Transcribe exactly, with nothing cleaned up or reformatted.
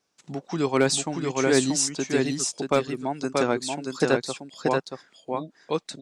Beaucoup de relations, beaucoup de relations mutualistes, probablement d'interaction prédateur-proie ou haute